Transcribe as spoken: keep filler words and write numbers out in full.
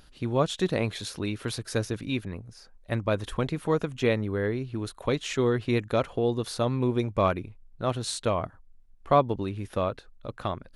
He watched it anxiously for successive evenings, and by the twenty-fourth of January he was quite sure he had got hold of some moving body, not a star. Probably, he thought, a comet.